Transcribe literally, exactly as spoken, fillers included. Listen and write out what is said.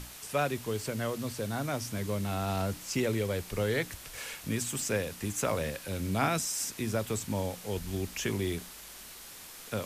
Stvari koje se ne odnose na nas, nego na cijeli ovaj projekt, nisu se ticale nas i zato smo odlučili